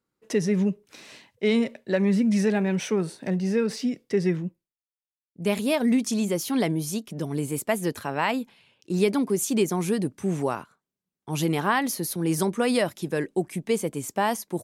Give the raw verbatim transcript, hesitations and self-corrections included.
taisez-vous. Et la musique disait la même chose. Elle disait aussi « taisez-vous ». Derrière l'utilisation de la musique dans les espaces de travail, il y a donc aussi des enjeux de pouvoir. En général, ce sont les employeurs qui veulent occuper cet espace pour